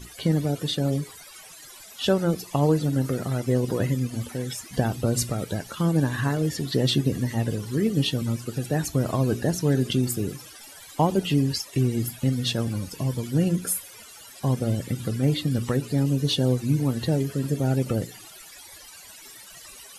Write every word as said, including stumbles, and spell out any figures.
Ken about the show. Show notes, always remember, are available at hidden in my purse dot buzzsprout dot com, and I highly suggest you get in the habit of reading the show notes, because that's where all the, that's where the juice is. All the juice is in the show notes. All the links, all the information, the breakdown of the show, if you want to tell your friends about it. But